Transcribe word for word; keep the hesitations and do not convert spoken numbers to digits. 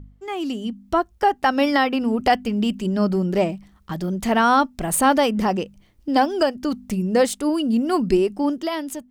ಇನ್ನ ಇಲ್ಲಿ ಪಕ್ಕಾ ತಮಿಳ್ನಾಡಿನ್ ಊಟ ತಿಂಡಿ ತಿನ್ನೋದೂಂದ್ರೆ ಅದೊಂಥರ ಪ್ರಸಾದ ಇದ್ಹಾಗೆ. ನಂಗಂತೂ ತಿಂದಷ್ಟೂ ಇನ್ನೂ ಬೇಕೂಂತ್ಲೇ ಅನ್ಸತ್ತೆ.